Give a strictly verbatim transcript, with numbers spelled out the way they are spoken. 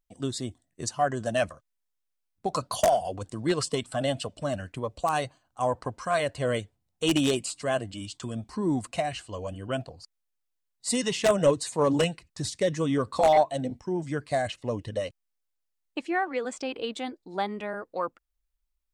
Lucy is harder than ever. Book a call with the Real Estate Financial Planner to apply our proprietary eighty-eight strategies to improve cash flow on your rentals. See the show notes for a link to schedule your call and improve your cash flow today. If you're a real estate agent, lender, or